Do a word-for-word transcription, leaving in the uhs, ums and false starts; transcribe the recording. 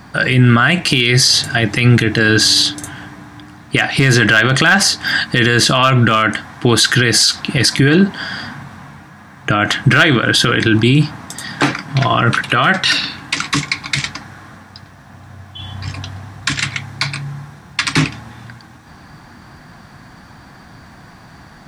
Uh, in my case, I think it is, yeah, here's a driver class. It is org.postgresql dot driver. So it'll be org dot